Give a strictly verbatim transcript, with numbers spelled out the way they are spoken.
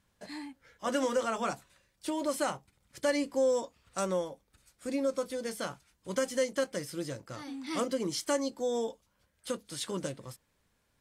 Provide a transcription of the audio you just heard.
あ、でもだからほら、ちょうどさ、二人こう、あの、振りの途中でさ、お立ち台に立ったりするじゃんか。はい、あの時に下にこう、ちょっと仕込んだりとか。